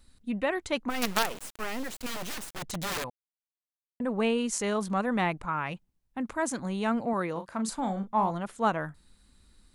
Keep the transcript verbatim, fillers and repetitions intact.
You'd better take my advice, for I understand just what to do." And away sails Mother Magpie, and presently young Oriole comes home all in a flutter.